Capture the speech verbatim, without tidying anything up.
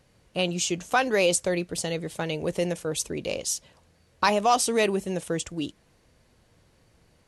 and you should fundraise thirty percent of your funding within the first three days. I have also read within the first week.